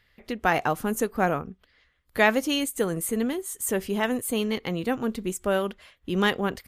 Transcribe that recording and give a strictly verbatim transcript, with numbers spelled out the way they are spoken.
directed by Alfonso Cuarón. Gravity is still in cinemas, so if you haven't seen it and you don't want to be spoiled, you might want to